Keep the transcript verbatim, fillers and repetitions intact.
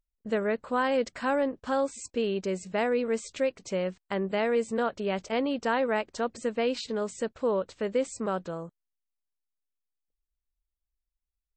The required current pulse speed is very restrictive, and there is not yet any direct observational support for this model.